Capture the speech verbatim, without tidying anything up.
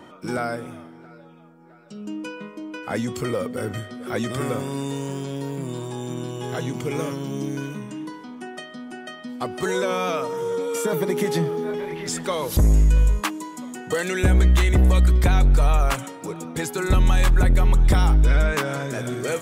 Like, how you pull up, baby? How you pull up? How you pull up? I pull up. Step in the kitchen. Let's go. Brand new Lamborghini, fuck a cop car. With a pistol on my hip like I'm a cop. Yeah, yeah, yeah. Have you ever